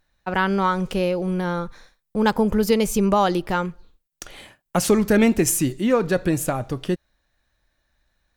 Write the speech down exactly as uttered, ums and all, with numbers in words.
avranno anche una, una conclusione simbolica. Assolutamente sì. Io ho già pensato che